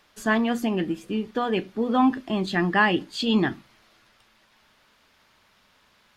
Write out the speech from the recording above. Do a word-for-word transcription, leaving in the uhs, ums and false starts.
años en el distrito de Pudong en Shanghái, China.